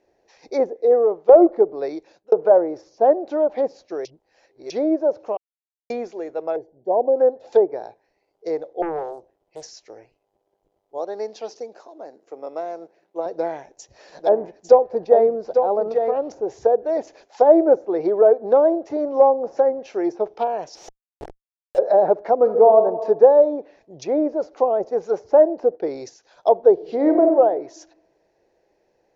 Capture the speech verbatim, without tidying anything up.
is irrevocably the very center of history. Jesus Christ is easily the most dominant figure in all history. What an interesting comment from a man like that. And Doctor James Allen Francis said this famously. He wrote, nineteen long centuries have passed, uh, have come and gone, and today Jesus Christ is the centerpiece of the human race.